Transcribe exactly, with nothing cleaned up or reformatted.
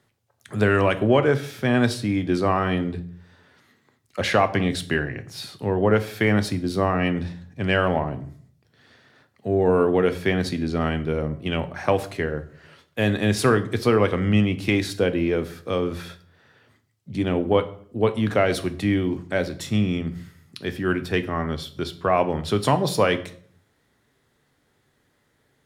they're like, what if fantasy designed a shopping experience? Or what if fantasy designed an airline? Or what if fantasy designed, um, you know, healthcare? And and it's sort of it's sort of like a mini case study of of you know what what you guys would do as a team if you were to take on this this problem. So it's almost like